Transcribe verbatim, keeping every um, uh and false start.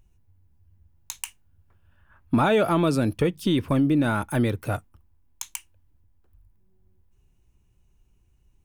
Maayo Amazon tokki fombina Amirka.